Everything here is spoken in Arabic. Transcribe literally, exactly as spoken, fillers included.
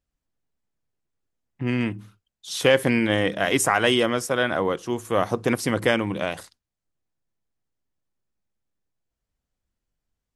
امم شايف ان اقيس عليا مثلا، او اشوف احط نفسي مكانه من الاخر.